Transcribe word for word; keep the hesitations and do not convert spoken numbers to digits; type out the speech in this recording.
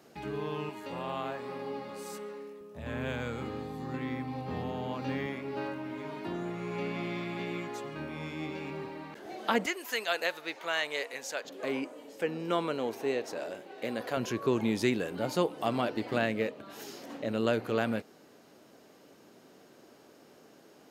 Every morning you greet me. I didn't think I'd ever be playing it in such a phenomenal theatre in a country called New Zealand. I thought I might be playing it in a local amateur.